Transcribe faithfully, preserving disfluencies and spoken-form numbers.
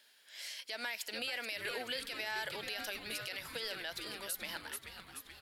Jag märkte mer och mer hur olika vi är och det har tagit mycket energi av mig att umgås med henne.